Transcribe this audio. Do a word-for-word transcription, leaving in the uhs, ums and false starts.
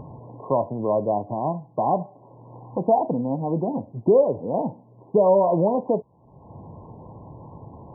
crossing broad dot com. Bob? What's happening, man? How we doing? Good. Yeah. So I want to set